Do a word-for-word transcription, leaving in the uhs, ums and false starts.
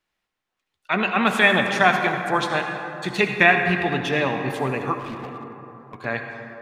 I'm, I'm a fan of traffic enforcement to take bad people to jail before they hurt people, okay?